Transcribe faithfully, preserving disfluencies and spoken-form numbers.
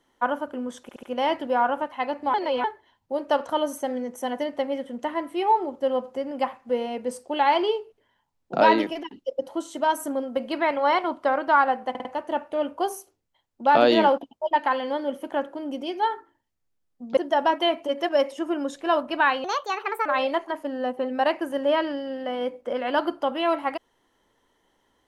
بيعرفك المشكلات وبيعرفك حاجات معينة يعني. وانت بتخلص السن- السنتين التمهيدي وبتمتحن فيهم وبت- وبتنجح ب- بسكول عالي. وبعد ايوه. كده بت- بتخش بقى السمن- بتجيب عنوان وبتعرضه على الدكاترة بتوع القسم. وبعد كده ايوه. لو لك على العنوان والفكرة تكون جديدة، بتبدأ بقى ت- تبقى تشوف المشكلة وتجيب عينات. يعني احنا مثلا عيناتنا في ال- في المراكز اللي هي ال- العلاج الطبيعي والحاجات